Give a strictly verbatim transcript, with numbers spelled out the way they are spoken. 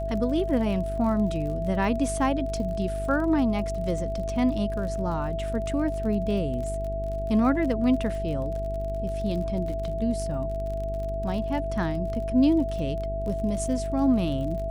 I believe that I informed you that I decided to defer my next visit to Ten Acres Lodge for two or three days, in order that Winterfield, if he intended to do so, might have time to communicate with Missus Romaine